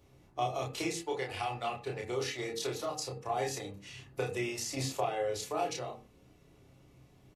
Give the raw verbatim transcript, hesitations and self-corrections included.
uh, a casebook on how not to negotiate, so it's not surprising that the ceasefire is fragile.